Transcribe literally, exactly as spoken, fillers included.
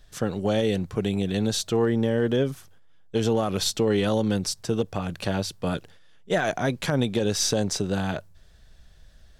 different way and putting it in a story narrative. There's a lot of story elements to the podcast, but yeah, I kind of get a sense of that.